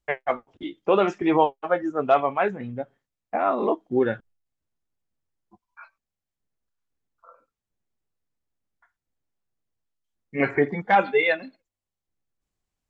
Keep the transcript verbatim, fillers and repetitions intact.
que toda vez que ele voltava, desandava mais ainda. É uma loucura. Um efeito em cadeia, né?